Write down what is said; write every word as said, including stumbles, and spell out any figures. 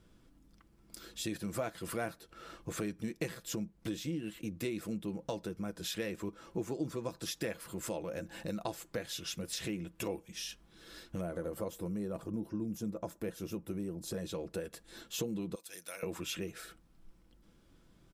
Ze heeft hem vaak gevraagd of hij het nu echt zo'n plezierig idee vond om altijd maar te schrijven over onverwachte sterfgevallen en, en afpersers met schele tronies. Er waren er vast al meer dan genoeg loensende afpersers op de wereld, zei ze altijd, zonder dat hij daarover schreef.